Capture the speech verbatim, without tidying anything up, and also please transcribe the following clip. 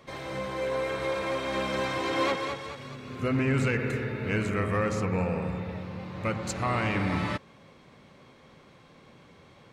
The music is reversible, but time